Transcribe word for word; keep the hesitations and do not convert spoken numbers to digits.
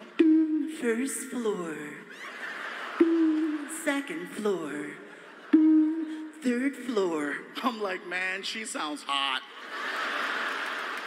Mm, first floor. Mm, second floor. Mm, third floor. I'm like, man, she sounds hot.